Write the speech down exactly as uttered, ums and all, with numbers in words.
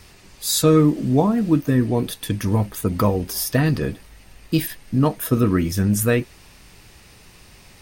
So why would they want to drop the gold standard if not for the reasons they